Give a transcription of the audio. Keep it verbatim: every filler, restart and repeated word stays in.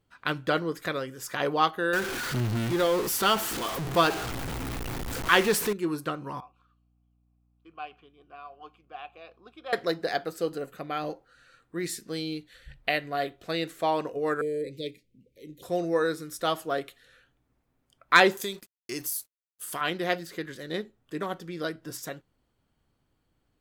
I'm done with kind of like the Skywalker, mm-hmm. you know, stuff. But I just think it was done wrong, in my opinion. Now looking back at looking at like the episodes that have come out recently, and like playing Fallen Order and like in Clone Wars and stuff, like I think it's fine to have these characters in it. They don't have to be like the center